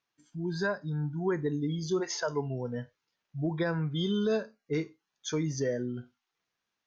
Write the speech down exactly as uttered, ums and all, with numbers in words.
È diffusa in due delle isole Salomone, Bougainville e Choiseul.